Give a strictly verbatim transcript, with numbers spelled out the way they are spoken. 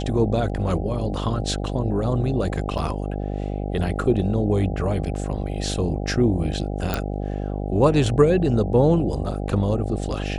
to go back to my wild haunts clung around me like a cloud, and I could in no way drive it from me, so true is it that what is bred in the bone will not come out of the flesh.